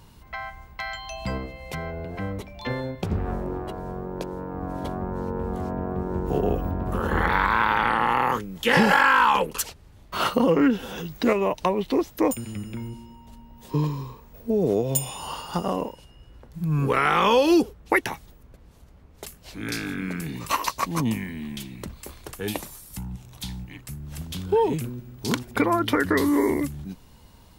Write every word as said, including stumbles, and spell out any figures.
Get out! Oh, damn it, I was just... Uh... Oh, how... Well? Wait a... Hmm... Hmm... And... Oh, can I take a...